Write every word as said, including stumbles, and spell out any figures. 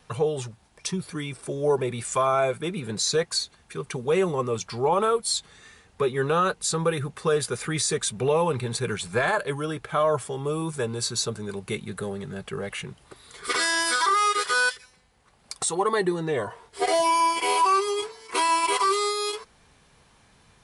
holes two, three, four, maybe five, maybe even six. If you look to wail on those draw notes, but you're not somebody who plays the three six blow and considers that a really powerful move, then this is something that'll get you going in that direction. So what am I doing there?